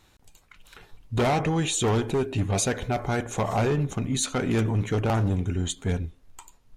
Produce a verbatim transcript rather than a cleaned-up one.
Dadurch sollte die Wasserknappheit vor allem von Israel und Jordanien gelöst werden.